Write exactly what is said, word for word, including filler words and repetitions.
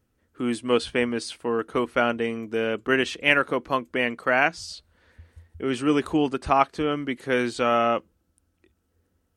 who's most famous for co-founding the British anarcho-punk band Crass. It was really cool to talk to him because uh,